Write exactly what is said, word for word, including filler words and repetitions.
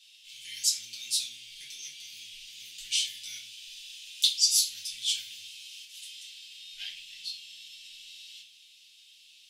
if you guys haven't done so, hit the like button. I would appreciate that. Subscribe to the channel. Thank you.